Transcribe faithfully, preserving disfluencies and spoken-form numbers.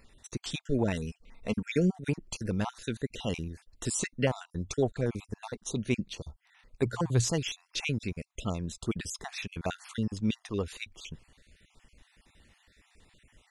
to keep away, and Rion went to the mouth of the cave to sit down and talk over the night's adventure, the conversation changing at times to a discussion of our friend's mental affection.